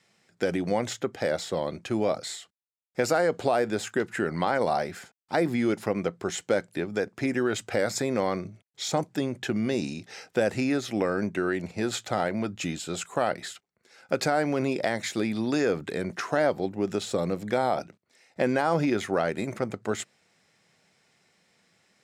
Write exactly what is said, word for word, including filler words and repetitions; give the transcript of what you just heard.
that He wants to pass on to us. As I apply this scripture in my life, I view it from the perspective that Peter is passing on something to me that he has learned during his time with Jesus Christ, a time when he actually lived and traveled with the Son of God. And now he is writing from the perspective